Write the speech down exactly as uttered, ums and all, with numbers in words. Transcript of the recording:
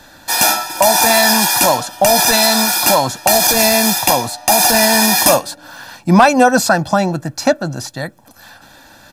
open, close, open, close, open, close, open, close. You might notice I'm playing with the tip of the stick.